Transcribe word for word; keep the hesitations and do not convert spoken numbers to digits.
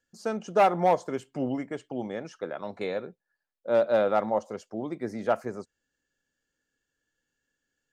Santos dar mostras públicas, pelo menos, se calhar não quer, uh, uh, dar mostras públicas, e já fez a